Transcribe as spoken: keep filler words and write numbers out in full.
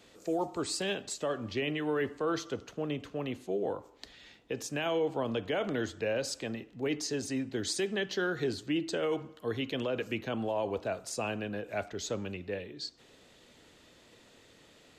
four percent starting January first of twenty twenty-four. It's now over on the governor's desk, and it waits his either signature, his veto, or he can let it become law without signing it after so many days.